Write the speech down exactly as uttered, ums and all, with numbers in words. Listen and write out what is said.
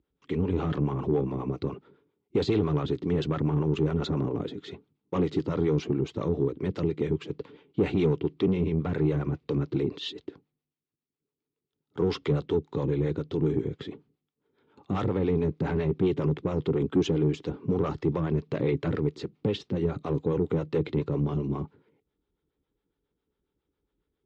Kin oli harmaan huomaamaton, ja silmälasit mies varmaan uusi aina samanlaisiksi. Valitsi tarjoushyllystä ohuet metallikehykset ja hiotutti niihin värjäämättömät linssit. Ruskea tukka oli leikattu lyhyeksi. Arvelin, että hän ei piitannut valturin kyselyistä, murahti vain, että ei tarvitse pestä ja alkoi lukea tekniikan maailmaa.